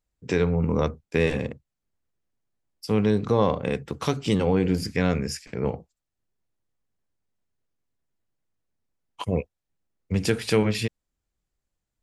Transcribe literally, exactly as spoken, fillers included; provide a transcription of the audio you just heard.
てるものがあって、それが、えっと、牡蠣のオイル漬けなんですけど、はい。めちゃくちゃ美味しい。